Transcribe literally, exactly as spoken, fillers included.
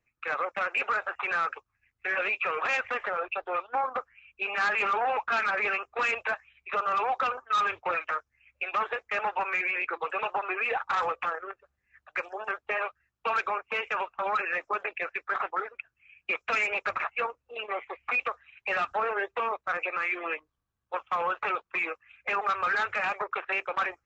que nosotros estamos aquí por asesinato. Se lo ha dicho a los jefes, se lo ha dicho a todo el mundo, y nadie lo busca, nadie lo encuentra, y cuando lo buscan, no lo encuentran. Entonces, temo por mi vida, y como temo por mi vida, hago esta denuncia, a que el mundo entero tome conciencia, por favor, y recuerden que soy preso política, y estoy en esta prisión, y necesito el apoyo de todos para que me ayuden. Por favor, te los pido. Es un arma blanca, es algo que se debe tomar en